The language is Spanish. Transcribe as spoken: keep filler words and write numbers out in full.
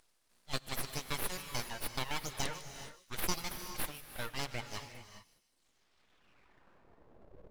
La clasificación de los Americans posiblemente fue un problema ya.